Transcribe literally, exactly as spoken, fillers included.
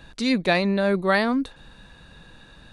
Do you gain no ground?